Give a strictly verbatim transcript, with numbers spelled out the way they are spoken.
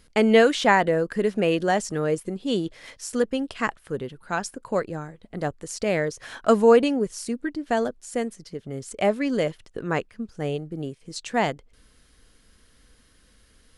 and no shadow could have made less noise than he, slipping cat-footed across the courtyard and up the stairs, avoiding with super-developed sensitiveness every lift that might complain beneath his tread.